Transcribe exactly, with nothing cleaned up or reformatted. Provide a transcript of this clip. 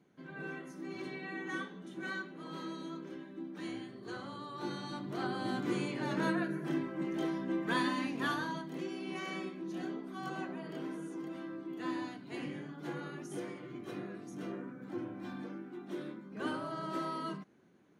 Hearts fear not tremble when low above the earth rang out the angel chorus that hailed our Savior's birth. Go,